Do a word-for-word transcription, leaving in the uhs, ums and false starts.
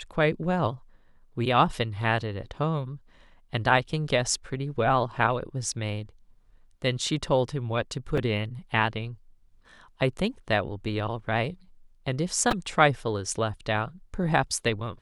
worked quite well. We often had it at home, and I can guess pretty well how it was made." Then she told him what to put in, adding, "I think that will be all right, and if some trifle is left out, perhaps they won't